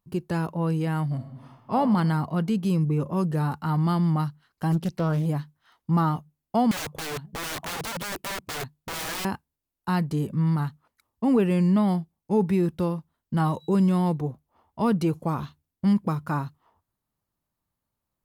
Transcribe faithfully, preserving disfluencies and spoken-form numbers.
nkịta ọhịa ahụ. Ọ ma na ọ dịghị mgbe ọ ga-ama mma ka nkịta ọhịa, ma ọ makwara na ọ dịghị mkpa na ya adị mma. O nwere nnọọ obi ụtọ na onye ọ bụ. Ọ dịkwa mkpa ka